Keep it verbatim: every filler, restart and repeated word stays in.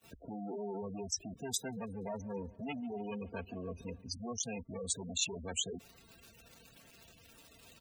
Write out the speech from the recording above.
u Ławieckiej. To jest też bardzo ważne. Nie ignorujemy takich ulotnych zgłoszeń, które osobiście zawsze